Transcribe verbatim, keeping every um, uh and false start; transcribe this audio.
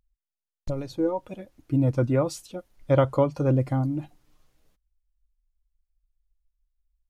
Tra le sue opere, "Pineta di Ostia" e "Raccolta delle canne".